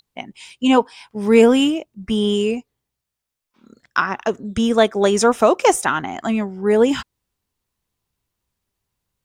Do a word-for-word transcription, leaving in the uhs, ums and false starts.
in. You know, really be, uh, be like laser focused on it. Like really